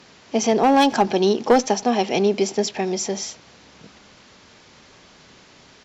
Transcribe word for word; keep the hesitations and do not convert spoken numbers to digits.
As an online company, Ghost does not have any business premises.